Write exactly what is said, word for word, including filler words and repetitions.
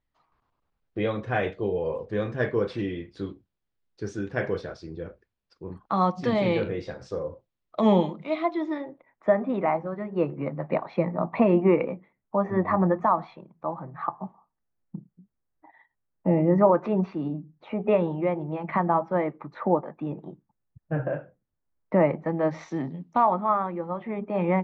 不用太过不用太过去注，就是太过小心就，我哦，进去就可以对，享受。嗯，因为它就是整体来说，就是演员的表现，然后配乐或是他们的嗯，造型都很好。对，就是我近期去电影院里面看到最不错的电影。对，真的是，不然我通常有时候去电影院